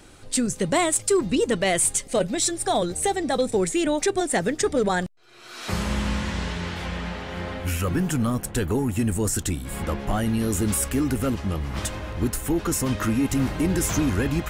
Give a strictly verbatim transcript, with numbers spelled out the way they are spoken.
Choose the best to be the best. For admissions, call seven four four zero, seven seven seven one one. Rabindranath Tagore University, the pioneers in skill development, with focus on creating industry-ready